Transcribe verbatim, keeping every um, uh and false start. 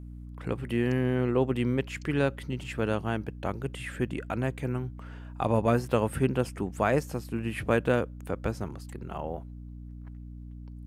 Lobe die, lobe die Mitspieler, knie dich weiter rein, bedanke dich für die Anerkennung, aber weise darauf hin, dass du weißt, dass du dich weiter verbessern musst. Genau.